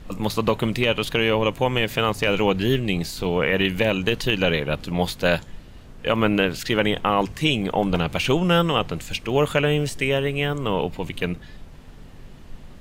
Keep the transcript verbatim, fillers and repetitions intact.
att måste dokumentera, då ska du ju hålla på med finansiell rådgivning, så är det väldigt tydliga regler att du måste ja, men, skriva ner allting om den här personen och att den förstår själva investeringen och, och på vilken